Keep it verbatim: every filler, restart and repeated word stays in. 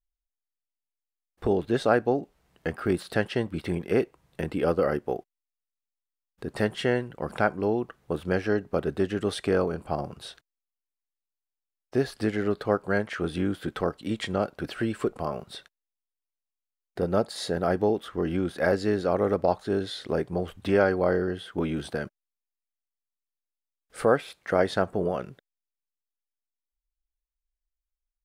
Pulls this eye bolt and creates tension between it and the other eye bolt. The tension or clamp load was measured by the digital scale in pounds. This digital torque wrench was used to torque each nut to three foot-pounds. The nuts and eye bolts were used as is out of the boxes like most D I Y ers will use them. First, dry sample one.